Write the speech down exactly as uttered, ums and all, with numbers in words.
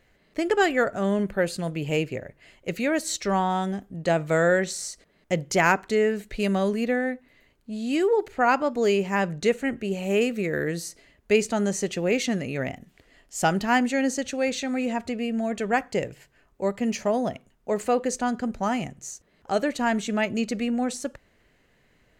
Think about your own personal behavior. If you're a strong, diverse, adaptive P M O leader, you will probably have different behaviors based on the situation that you're in. Sometimes you're in a situation where you have to be more directive or controlling or focused on compliance. Other times you might need to be more supportive.